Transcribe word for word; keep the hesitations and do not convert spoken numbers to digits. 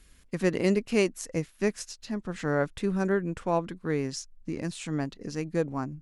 If it indicates a fixed temperature of two hundred twelve degrees, the instrument is a good one.